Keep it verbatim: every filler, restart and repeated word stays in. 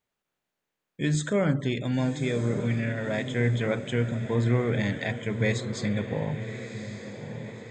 He is currently a multi-award winner writer, director, composer, and actor based in Singapore.